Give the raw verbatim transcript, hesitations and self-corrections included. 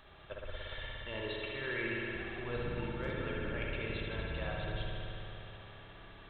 and is carried with the regular crankcase vent gases.